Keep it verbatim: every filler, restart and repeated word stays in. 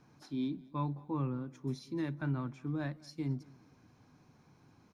其包括了除西奈半岛之外现今